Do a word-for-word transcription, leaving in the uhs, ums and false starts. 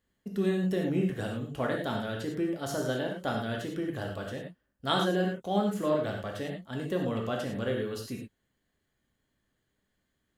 तुवें तें मीठ घालून थोडें तांदळाचें पीठ आसा जाल्यार तांदळाचें पीठ घालपाचें, नाजाल्यार कॉर्न फ्लोर घालपाचें आनी तें मळपाचें बरें वेवस्थीत.